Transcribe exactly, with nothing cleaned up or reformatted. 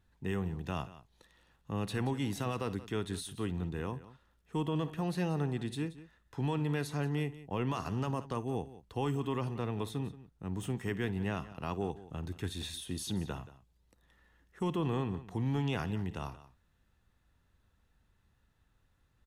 내용입니다. 어, 제목이 이상하다 느껴질 수도 있는데요. 효도는 평생 하는 일이지 부모님의 삶이 얼마 안 남았다고 더 효도를 한다는 것은 무슨 궤변이냐라고 느껴지실 수 있습니다. 효도는 본능이 아닙니다.